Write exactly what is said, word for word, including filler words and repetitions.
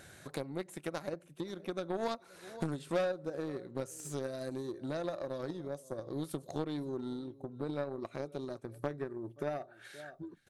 كان ميكس كده حاجات كتير كده جوه مش فاهم ده ايه، بس يعني لا لا رهيب. بس يوسف خوري والقنبله والحاجات اللي هتنفجر وبتاع